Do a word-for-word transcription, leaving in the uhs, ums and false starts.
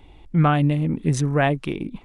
My name is Raggy.